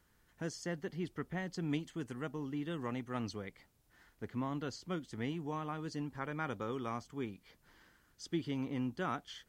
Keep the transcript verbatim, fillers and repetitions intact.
has said that he's prepared to meet with the rebel leader Ronnie Brunswick. The commander spoke to me while I was in Paramaribo last week. Speaking in Dutch,